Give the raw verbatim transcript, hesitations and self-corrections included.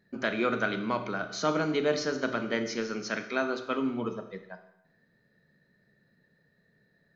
A l'interior de l'immoble s'obren diverses dependències encerclades per un mur de pedra.